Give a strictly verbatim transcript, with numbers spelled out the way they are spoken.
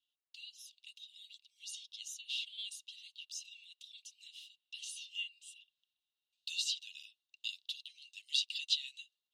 deux cent quatre-vingt-huit musique et ce chant inspiré du psaume trente-neuf, Pacienza. De ci, de là, un tour du monde des musiques chrétiennes